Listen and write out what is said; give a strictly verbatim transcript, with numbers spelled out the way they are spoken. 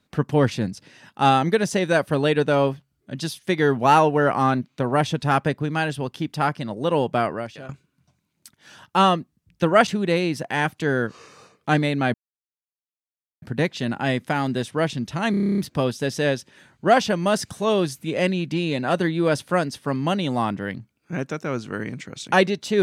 proportions. Uh, I'm going to save that for later, though. I just figure while we're on the Russia topic, we might as well keep talking a little about Russia. Um, the Russia days after I made my prediction, I found this Russian Times post that says, Russia must close the N E D and other U S fronts from money laundering. I thought that was very interesting. I did too.